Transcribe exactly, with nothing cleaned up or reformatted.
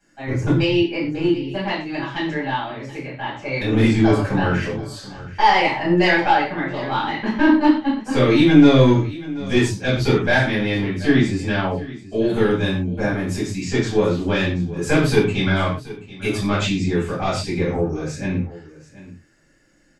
Or so may and maybe sometimes even a hundred dollars to get that tape. It And was maybe so with expensive. commercials. Uh, yeah, and there was probably commercials on it. So even though this episode of Batman the Animated Series is now older than Batman sixty-six was when this episode came out, it's much easier for us to get a hold of this. And